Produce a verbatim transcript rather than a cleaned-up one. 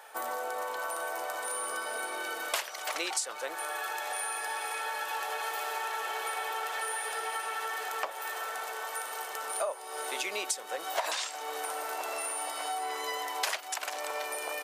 Need something? Oh, did you need something?